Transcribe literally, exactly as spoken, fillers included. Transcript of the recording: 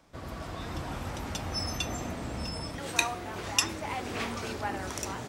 Welcome back to Edmund G. Weather Plus.